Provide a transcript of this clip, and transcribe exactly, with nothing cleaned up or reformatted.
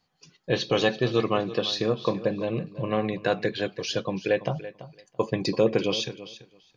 Els projectes d'urbanització comprendran una unitat d'execució completa o fins i tot els ocells.